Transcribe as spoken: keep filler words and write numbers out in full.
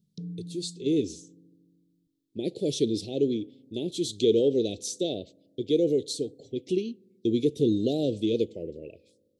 It just is. My question is, how do we not just get over that stuff, but get over it so quickly that we get to love the other part of our life?